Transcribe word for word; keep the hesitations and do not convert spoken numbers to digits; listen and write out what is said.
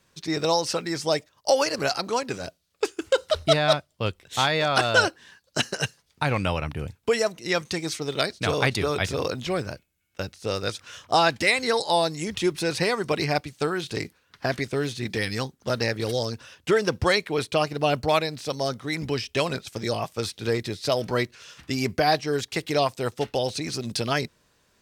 And then all of a sudden he's like, oh, wait a minute, I'm going to that. Yeah, look, I uh, I don't know what I'm doing. But you have you have tickets for the night? No, so, I do. So, I do. So enjoy that. That's uh, that's uh, Daniel on YouTube says, hey, everybody, happy Thursday. Happy Thursday, Daniel. Glad to have you along. During the break, I was talking about I brought in some uh, Green Bush donuts for the office today to celebrate the Badgers kicking off their football season tonight.